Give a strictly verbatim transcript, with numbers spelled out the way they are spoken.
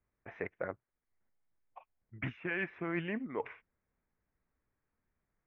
Gerçekten. Bir şey söyleyeyim mi?